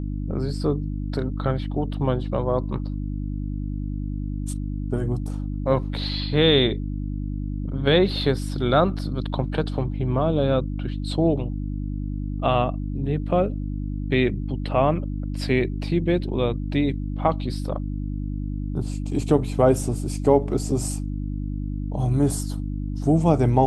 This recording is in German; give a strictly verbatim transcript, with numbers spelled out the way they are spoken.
Da siehst du, da kann ich gut manchmal warten. Sehr gut. Okay. Welches Land wird komplett vom Himalaya durchzogen? A. Nepal, B. Bhutan, C. Tibet oder D. Pakistan? Ich, ich glaube, ich weiß das. Ich glaube, es ist. Oh Mist. Wo war der Mount?